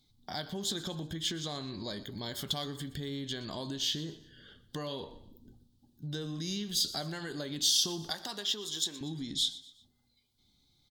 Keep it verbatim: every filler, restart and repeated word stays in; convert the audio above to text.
I posted a couple pictures on like my photography page and all this shit, bro. The leaves, I've never like it's so. I thought that shit was just in movies.